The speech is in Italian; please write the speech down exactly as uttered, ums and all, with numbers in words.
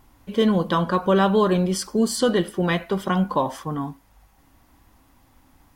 Ritenuta un capolavoro indiscusso del fumetto francofono.